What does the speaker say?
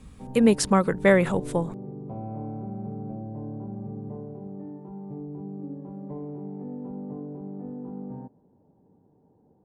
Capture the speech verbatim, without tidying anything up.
It makes Margaret very hopeful.